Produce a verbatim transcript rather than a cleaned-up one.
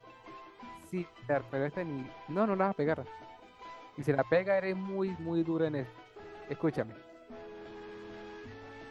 Sí, claro, pero esta ni... No, no la vas a pegar. Y si la pega, eres muy, muy duro en esto. Escúchame.